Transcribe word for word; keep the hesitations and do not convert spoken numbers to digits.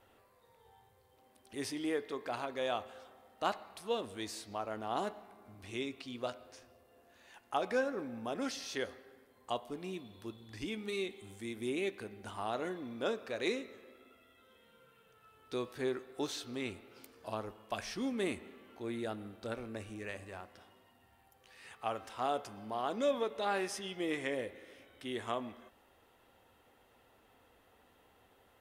इसलिए तो कहा गया तत्व विस्मरणात् भेकीवत्। अगर मनुष्य अपनी बुद्धि में विवेक धारण न करे तो फिर उसमें और पशु में कोई अंतर नहीं रह जाता। अर्थात मानवता इसी में है कि हम